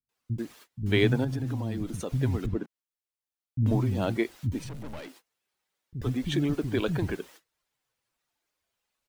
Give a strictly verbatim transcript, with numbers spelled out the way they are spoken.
വേദനാജനകമായ ഒരു സത്യം വെളിപ്പെടുത്തി. മുറിയാകെ നിശബ്ദമായി. പ്രതീക്ഷകളുടെ തിളക്കം കെടുത്തി.